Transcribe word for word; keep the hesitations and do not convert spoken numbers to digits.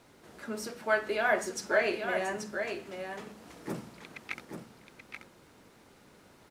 Come support the arts. It's great, man. It's great, man.